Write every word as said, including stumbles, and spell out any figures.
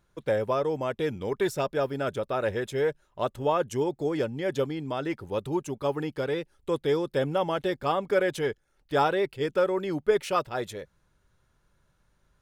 તહેવારો માટે નોટિસ આપ્યા વિના જતા રહે છે અથવા જો કોઈ અન્ય જમીન માલિક વધુ ચૂકવણી કરે તો તેઓ તેમના માટે કામ કરે છે, ત્યારે ખેતરોની ઉપેક્ષા થાય છે.